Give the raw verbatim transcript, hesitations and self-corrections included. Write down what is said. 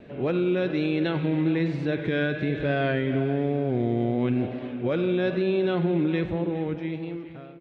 والذين هم للزكاة فاعلون والذين هم لفروجهم